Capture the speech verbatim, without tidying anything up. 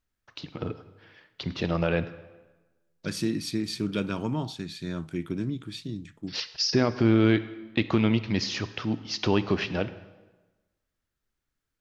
qui me, qui me tiennent en haleine. Bah, c'est c'est- c'est au-delà d'un roman, c'est c'est un peu économique aussi, du coup. C'est un peu économique, mais surtout historique au final.